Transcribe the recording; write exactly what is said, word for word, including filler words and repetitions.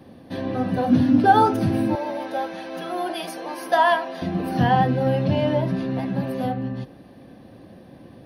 Want dat klote gevoel dat toen is ontstaan, dat gaat nooit meer weg en dat heb